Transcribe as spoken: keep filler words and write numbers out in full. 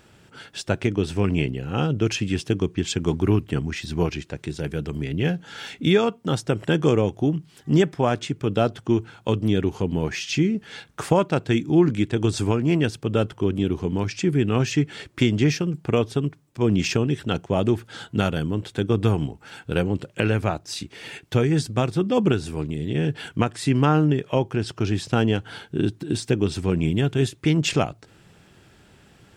z takiego zwolnienia. Do trzydziestego pierwszego grudnia musi złożyć takie zawiadomienie i od następnego roku nie płaci podatku od nieruchomości. Kwota tej ulgi, tego zwolnienia z podatku od nieruchomości wynosi pięćdziesiąt procent poniesionych nakładów na remont tego domu, remont elewacji. To jest bardzo dobre zwolnienie. Maksymalny okres korzystania z tego zwolnienia to jest pięć lat.